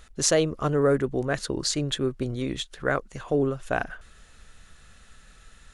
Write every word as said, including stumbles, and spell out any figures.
The same unerodible metals seem to have been used throughout the whole affair.